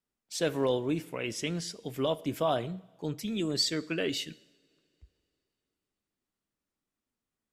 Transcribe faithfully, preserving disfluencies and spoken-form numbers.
Several rephrasings of Love Divine continue in circulation.